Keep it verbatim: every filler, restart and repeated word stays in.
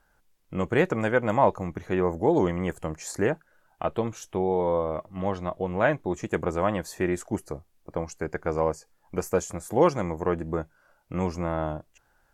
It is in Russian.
Но при этом, наверное, мало кому приходило в голову, и мне в том числе, о том, что можно онлайн получить образование в сфере искусства, потому что это казалось достаточно сложным, и вроде бы нужно